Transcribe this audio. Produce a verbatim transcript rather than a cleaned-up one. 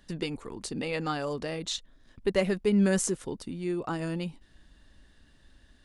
have been cruel to me in my old age, but they have been merciful to you, Ione.